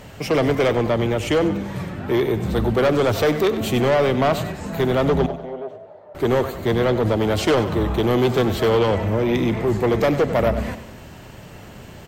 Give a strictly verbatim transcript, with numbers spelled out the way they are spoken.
No solamente la contaminación, eh, recuperando el aceite, sino además generando combustibles que no generan contaminación, que, que no emiten C O dos, ¿no? Y, y por, por lo tanto para...